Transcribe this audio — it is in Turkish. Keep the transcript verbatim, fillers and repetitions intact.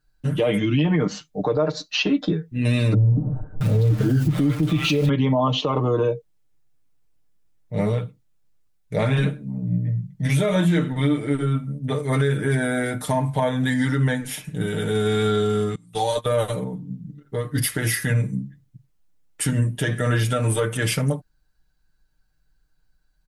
Ya yürüyemiyorsun. O kadar şey ki. Hmm. Evet. Hiç, hiç görmediğim ağaçlar böyle. Evet. Yani güzel acı bu e, da- öyle e, kamp halinde yürümek, e, doğada üç beş gün tüm teknolojiden uzak yaşamak